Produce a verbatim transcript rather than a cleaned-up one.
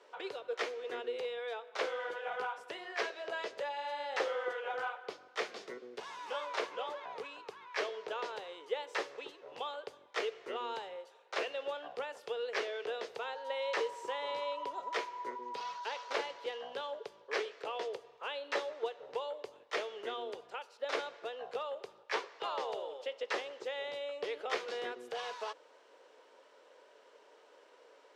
Big up the crew in the area. Still love it like that. No, no, we don't die. Yes, we multiply. Anyone press will hear the fat lady sing. Act like you know Rico. I know what Bo don't know. Touch them up and go. Oh, cha cha ching ching. Here come the hot stepper.